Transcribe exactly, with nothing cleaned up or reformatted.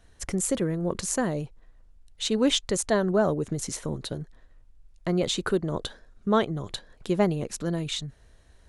considering what to say. She wished to stand well with Missus Thornton, and yet she could not, might not, give any explanation.